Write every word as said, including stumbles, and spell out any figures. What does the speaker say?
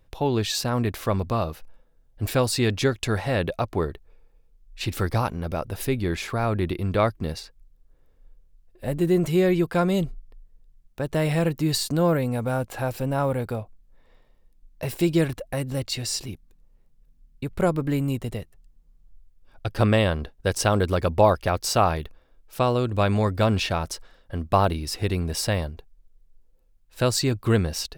Polish sounded from above, and Felsia jerked her head upward. She'd forgotten about the figure shrouded in darkness. "I didn't hear you come in, but I heard you snoring about half an hour ago. I figured I'd let you sleep. You probably needed it." A command that sounded like a bark outside, followed by more gunshots and bodies hitting the sand. Felsia grimaced